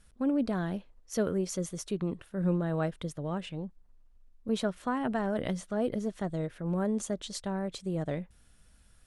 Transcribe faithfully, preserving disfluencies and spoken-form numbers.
When we die, so at least says the student for whom my wife does the washing, we shall fly about as light as a feather from one such a star to the other.